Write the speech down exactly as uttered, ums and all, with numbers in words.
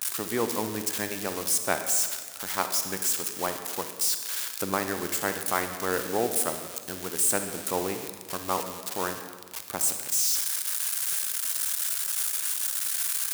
revealed only tiny yellow specks, perhaps mixed with white quartz. The miner would try to find where it rolled from and would ascend the gully or mountain torrent precipice.